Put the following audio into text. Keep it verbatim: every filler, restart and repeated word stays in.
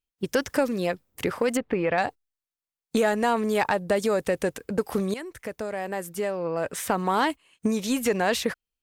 И тут ко мне приходит Ира, и она мне отдает этот документ, который она сделала сама, не видя наших